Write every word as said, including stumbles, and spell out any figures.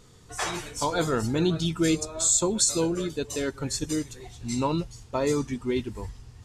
However, many degrade so slowly that they are considered non-biodegradable.